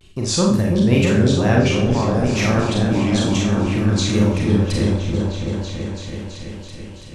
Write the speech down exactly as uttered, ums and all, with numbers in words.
In some things, nature has lavished upon me charms and beauties which no humans feel to obtain.